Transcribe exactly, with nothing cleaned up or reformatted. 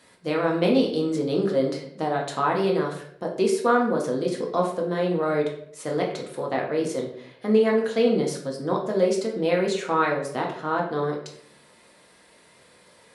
There are many inns in England that are tidy enough, but this one was a little off the main road, selected for that reason, and the uncleanness was not the least of Mary's trials that hard night.